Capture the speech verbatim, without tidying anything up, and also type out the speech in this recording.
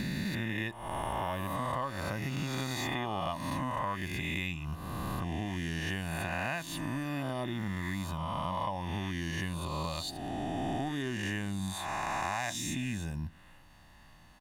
He's gonna steal about target the game. Oh yeah, that's really not even the reason I'm calling Julio Jones a bust. Julio Jones, last season